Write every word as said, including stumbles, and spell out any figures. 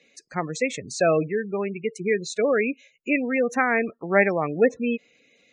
conversation. So you're going to get to hear the story in real time right along with me.